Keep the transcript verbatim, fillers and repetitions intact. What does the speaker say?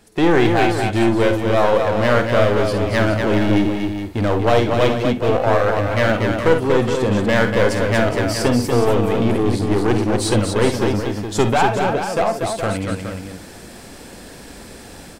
Theory has to do with, well, America was inherently, you know, white white people are inherently privileged, and America is inherently sinful, and the evils of the original sin of racism. So that in itself is turning into